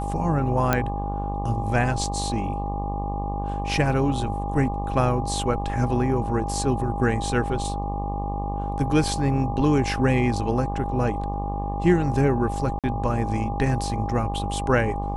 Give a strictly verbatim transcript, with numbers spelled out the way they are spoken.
far and wide, a vast sea. Shadows of great clouds swept heavily over its silver-gray surface. The glistening bluish rays of electric light, here and there reflected by the dancing drops of spray,